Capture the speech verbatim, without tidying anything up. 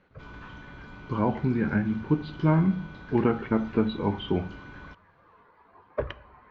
Brauchen wir einen Putzplan oder klappt das auch so?